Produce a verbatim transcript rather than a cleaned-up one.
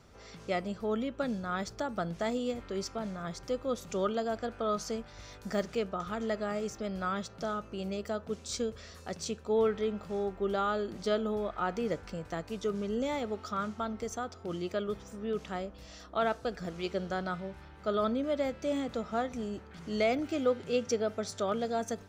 यानी होली पर नाश्ता बनता ही है, तो इस बार नाश्ते को स्टॉल लगाकर परोसे, घर के बाहर लगाए। इसमें नाश्ता, पीने का कुछ अच्छी कोल्ड ड्रिंक हो, गुलाल जल हो आदि रखें, ताकि जो मिलने आए वो खान पान के साथ होली का लुत्फ़ भी उठाए और आपका घर भी गंदा ना हो। कॉलोनी में रहते हैं तो हर लैन के लोग एक जगह पर स्टॉल लगा सकते